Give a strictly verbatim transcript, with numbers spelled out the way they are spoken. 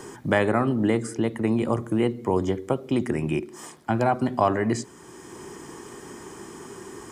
Background black select करेंगे और create project पर क्लिक करेंगे। अगर आपने ऑलरेडी